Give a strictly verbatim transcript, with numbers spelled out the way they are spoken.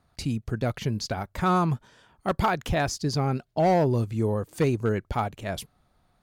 t productions dot com. Our podcast is on all of your favorite podcast